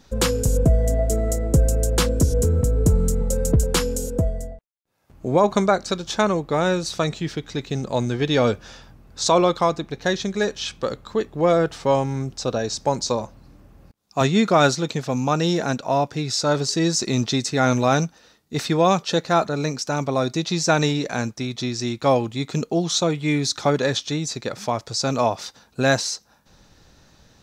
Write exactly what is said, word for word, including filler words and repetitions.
Welcome back to the channel, guys. Thank you for clicking on the video. Solo card duplication glitch, but a quick word from today's sponsor. Are you guys looking for money and R P services in G T A Online? If you are, check out the links down below, DigiZani and D G Z Gold. You can also use code S G to get five percent off. Less